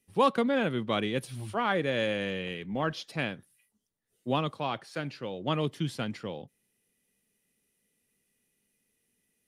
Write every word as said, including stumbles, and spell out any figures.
Welcome in, everybody. It's Friday, March tenth, one o'clock Central, one oh two Central.